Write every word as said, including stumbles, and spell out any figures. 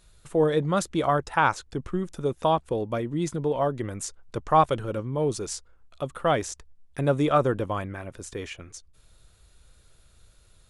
For it must be our task to prove to the thoughtful by reasonable arguments the prophethood of Moses, of Christ, and of the other divine manifestations.